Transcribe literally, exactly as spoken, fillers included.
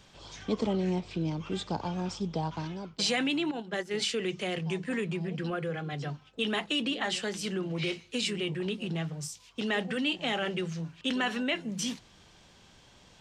J'ai mis mon bazin sur le terre depuis le début du mois de Ramadan. Il m'a aidé à choisir le modèle et je lui ai donné une avance. Il m'a donné un rendez-vous. Il m'avait même dit